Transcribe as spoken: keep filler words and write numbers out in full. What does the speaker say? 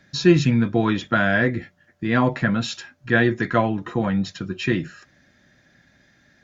Seizing the boy's bag, the alchemist gave the gold coins to the chief.